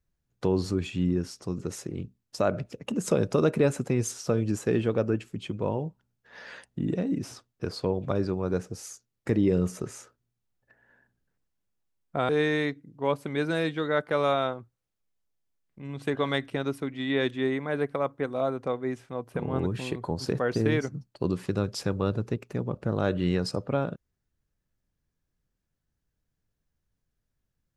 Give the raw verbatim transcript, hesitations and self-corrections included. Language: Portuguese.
todos os dias, todos assim, sabe? Aquele sonho, toda criança tem esse sonho de ser jogador de futebol, e é isso. Eu sou mais uma dessas crianças. Ah, você gosta mesmo é de jogar aquela. Não sei como é que anda seu dia a dia aí, mas aquela pelada, talvez, final de semana Oxe, com com os parceiros. certeza. Todo final de semana tem que ter uma peladinha só pra